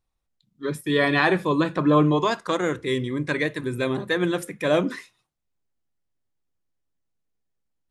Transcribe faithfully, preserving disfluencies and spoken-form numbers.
بس يعني عارف والله، طب لو الموضوع اتكرر تاني وانت رجعت بالزمن هتعمل نفس الكلام؟